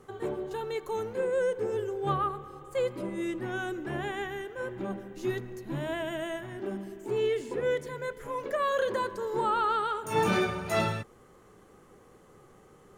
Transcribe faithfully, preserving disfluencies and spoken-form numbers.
Jamais connu de loi, si tu ne m'aimes pas, je t'aime. Si je t'aime, prends garde à toi.